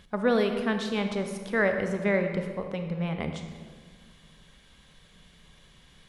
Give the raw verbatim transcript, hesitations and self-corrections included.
A really conscientious curate is a very difficult thing to manage.